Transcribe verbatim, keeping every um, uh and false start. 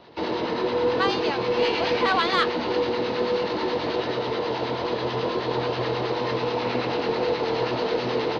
慢一点，我已经开完了。